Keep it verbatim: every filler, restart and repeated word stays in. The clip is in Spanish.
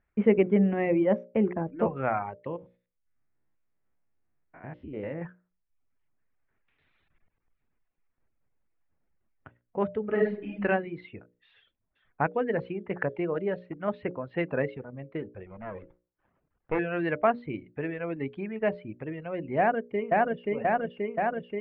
Dice que tiene nueve vidas el Los gato. gatos. Así es. Costumbres y tradiciones. ¿A cuál de las siguientes categorías se- no se concede tradicionalmente el premio Nobel? Premio Nobel de la Paz, sí. Premio Nobel de Química, sí. Premio Nobel de Arte, arte, arte, arte.